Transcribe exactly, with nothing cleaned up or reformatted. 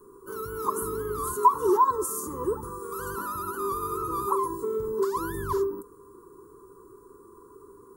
Steady on, Sue.